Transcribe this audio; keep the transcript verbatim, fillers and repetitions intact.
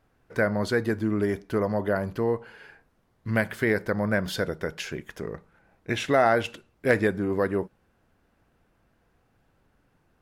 az egyedülléttől, a magánytól, meg féltem a nem szeretettségtől. És lásd, egyedül vagyok.